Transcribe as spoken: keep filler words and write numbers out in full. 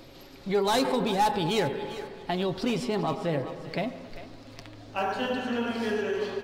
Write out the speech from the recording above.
Your life will be happy here, and you'll please Him up there. Okay?